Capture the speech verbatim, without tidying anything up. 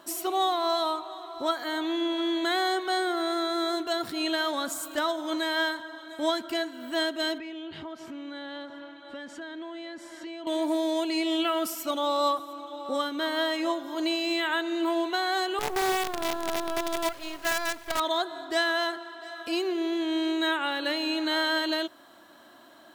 أسرى وأما من بخل واستغنى وكذب بالحسنى فسنيسره للعسرى وما يغني عنه ماله إذا تردى إن علينا